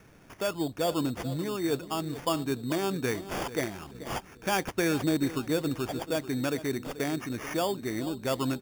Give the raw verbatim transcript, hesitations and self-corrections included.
federal government's myriad unfunded mandate scams. Taxpayers may be forgiven for suspecting Medicaid expansion a shell game with government